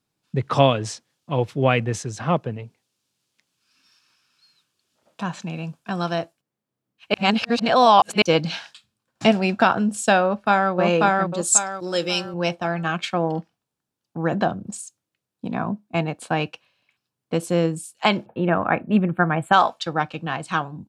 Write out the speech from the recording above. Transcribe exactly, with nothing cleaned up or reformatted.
the cause of why this is happening. Fascinating. I love it. And here's all did. And we've gotten so far away so far, from just far, living far. with our natural rhythms, you know, and it's like, this is, and, you know, I, even for myself to recognize how